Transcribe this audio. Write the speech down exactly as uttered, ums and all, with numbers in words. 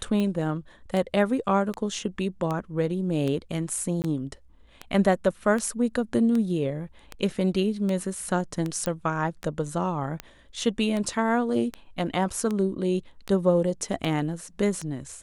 between them that every article should be bought ready-made and seamed, and that the first week of the new year, if indeed Missus Sutton survived the bazaar, should be entirely and absolutely devoted to Anna's business.